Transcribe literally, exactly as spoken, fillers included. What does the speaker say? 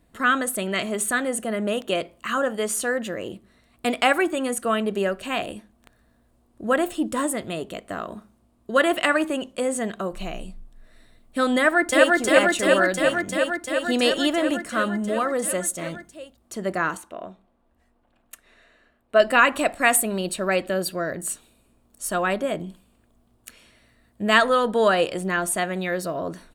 promising that his son is going to make it out of this surgery and everything is going to be okay. What if he doesn't make it, though? What if everything isn't okay? He'll never take you at your word. He may even become more resistant to the gospel. But God kept pressing me to write those words, so I did. That little boy is now seven years old,